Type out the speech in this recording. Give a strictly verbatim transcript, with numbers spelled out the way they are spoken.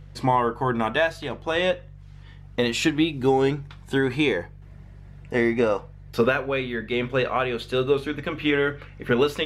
Small record in Audacity, I'll play it, and it should be going through here. There you go. So that way your gameplay audio still goes through the computer. If you're listening